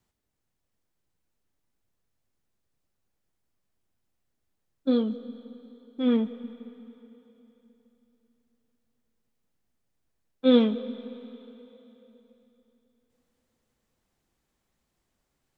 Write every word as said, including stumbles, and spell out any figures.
Ừ. Ừ. Ừ.